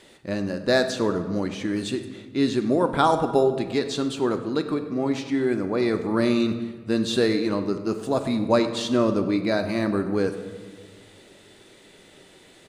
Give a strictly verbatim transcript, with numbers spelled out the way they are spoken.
And that, that sort of moisture, is it is it more palpable to get some sort of liquid moisture in the way of rain than, say, you know, the, the fluffy white snow that we got hammered with?